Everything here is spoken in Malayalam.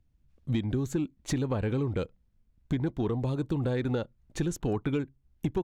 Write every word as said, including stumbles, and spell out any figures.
വിൻഡോസിൽ ചില വരകളുണ്ട്, പിന്നെ പുറംഭാഗത്തുണ്ടായിരുന്ന ചില സ്പോട്ടുകൾ ഇപ്പൊ